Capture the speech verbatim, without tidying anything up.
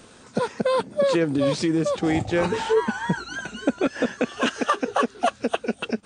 Jim, did you see this tweet, Jim?